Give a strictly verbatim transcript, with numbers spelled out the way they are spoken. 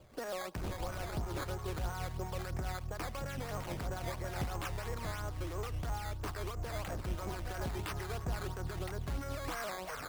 Teo, como la vecina de tu rap, tumbo me trap, cara para neo, con cara de que nada va a salir más, tú lo usas, tú te goteo, estoy con el chale, pique, yo gastar, y te sé dónde está mi veo.